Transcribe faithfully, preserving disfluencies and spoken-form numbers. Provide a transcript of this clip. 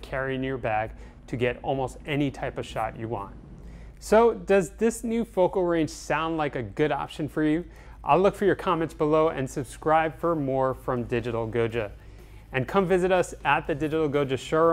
carry in your bag to get almost any type of shot you want. So does this new focal range sound like a good option for you? I'll look for your comments below and subscribe for more from Digital Goja. And come visit us at the Digital Goja showroom.